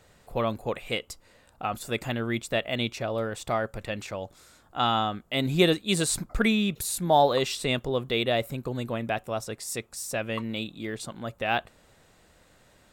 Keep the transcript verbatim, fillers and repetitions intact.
quote-unquote hit. Um, so they kind of reach that N H L or star potential. Um, and he had a, he's a pretty small-ish sample of data, I think only going back the last like six, seven, eight years, something like that.